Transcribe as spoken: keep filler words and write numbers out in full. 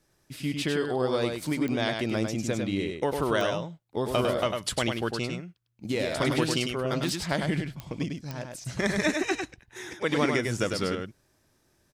Future or like Fleetwood Mac in nineteen seventy-eight. Or Pharrell. Or Pharrell. Of, of twenty fourteen? Yeah. twenty fourteen Pharrell. I'm just tired of all these hats. When do you want to get this episode?